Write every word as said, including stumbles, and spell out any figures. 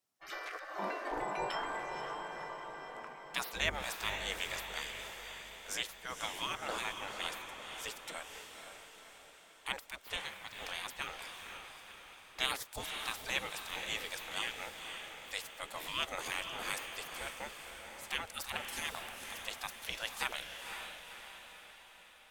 Das Leben ist ein ewiges Bild. Sich für geworden halten heißt sich töten. Ein Spaziergang mit Andreas Janka. Der Spruch, das Leben ist ein ewiges Bild. Sich für geworden halten heißt sich töten, stammt aus einem Tagebuch, das sich das Friedrich Sabbel